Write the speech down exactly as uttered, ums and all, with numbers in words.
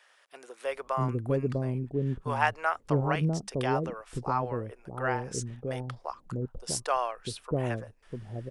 and the vagabond Gwynplaine, who had not the right to gather a flower in the grass, may pluck the stars from heaven.